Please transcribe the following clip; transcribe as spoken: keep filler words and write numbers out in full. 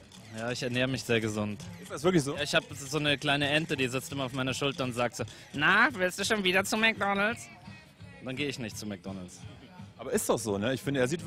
Ja, ich ernähre mich sehr gesund. Ist das wirklich so? Ja, ich habe so eine kleine Ente, die sitzt immer auf meiner Schulter und sagt so, na, willst du schon wieder zu McDonald's? Dann gehe ich nicht zu McDonald's. Aber ist doch so, ne? Ich finde, er sieht